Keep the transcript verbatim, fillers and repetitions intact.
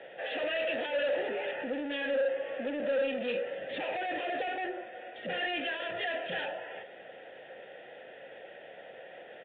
সবাইকে ভালো রাখুন। গুরু নানক, গুরু গোবিন্দ জি, সকলে ভালো থাকুন। সারে যা আছে আচ্ছা।